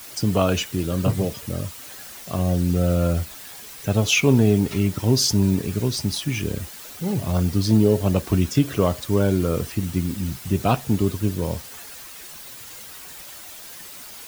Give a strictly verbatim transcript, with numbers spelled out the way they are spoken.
zum Beispiel an der Woche, ne? Und äh, das ist schon ein, ein großen, ein großen Sujet. Oh. Und da sind ja auch an der Politik aktuell äh, viele De- Debatten darüber.